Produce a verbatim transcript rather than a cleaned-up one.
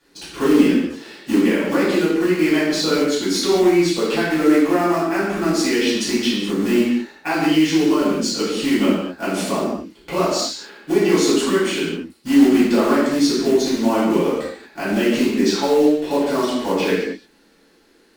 Premium. You'll get regular premium episodes with stories, vocabulary, grammar and pronunciation teaching from me, and the usual moments of humour and fun. Plus, with your subscription, you will be directly supporting my work and making this whole podcast project